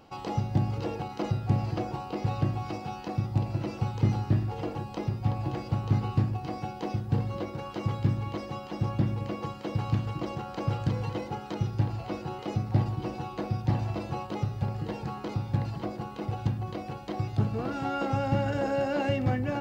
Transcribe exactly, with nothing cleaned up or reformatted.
Ay, manda